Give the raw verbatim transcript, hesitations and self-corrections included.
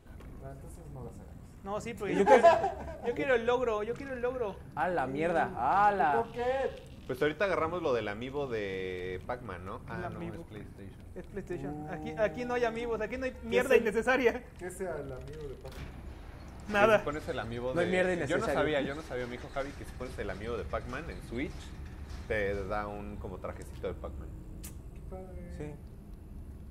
No, entonces no las hagamos. No, sí, porque yo, quiero, yo quiero el logro, yo quiero el logro. A la mierda, a la. Pues ahorita agarramos lo del amiibo de Pac-Man, ¿no? Ah, no, es PlayStation. Es PlayStation. Uh. Aquí, aquí no hay amigos, aquí no hay mierda innecesaria. ¿Qué sea el amiibo de Pac-Man? Nada. Si pones el amiibo de... No hay mierda innecesaria. Yo no sabía, yo no sabía, mi hijo Javi, que si pones el amiibo de Pac-Man en Switch, te da un como trajecito de Pac-Man. Qué padre. Sí.